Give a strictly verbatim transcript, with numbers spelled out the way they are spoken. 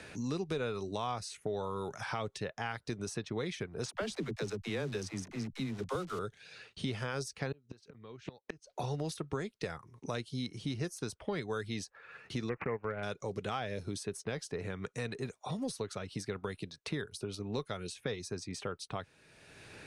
a little bit at a loss for how to act in the situation, especially because at the end, as he's, he's eating the burger, he has kind of this emotional, it's almost a breakdown. Like he he hits this point where he's he looks over at Obadiah, who sits next to him, and it almost looks like he's going to break into tears. There's a look on his face as he starts talking.